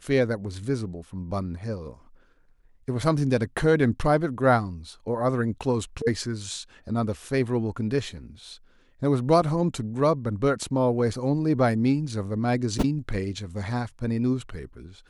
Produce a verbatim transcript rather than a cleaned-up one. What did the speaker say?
fear that was visible from Bun Hill. It was something that occurred in private grounds or other enclosed places and under favorable conditions. And it was brought home to Grubb and Bert Smallways only by means of the magazine page of the halfpenny newspapers,